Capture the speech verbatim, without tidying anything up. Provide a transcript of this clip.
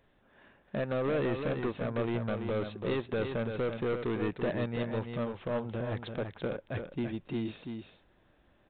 An alert is sent to family members if the sensor fails to detect any movement from the expected activities.